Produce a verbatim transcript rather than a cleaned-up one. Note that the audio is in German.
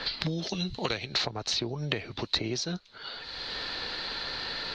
Spuren oder Informationen der Hypothese